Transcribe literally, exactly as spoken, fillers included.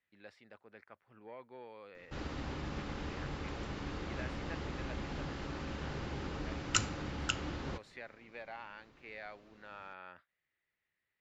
il sindaco del capoluogo e il sindaco della città metropolitana, magari si arriverà anche a una